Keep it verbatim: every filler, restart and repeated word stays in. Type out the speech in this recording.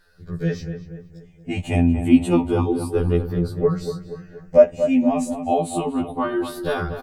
provision. He can veto bills that make things worse, but he must also require staff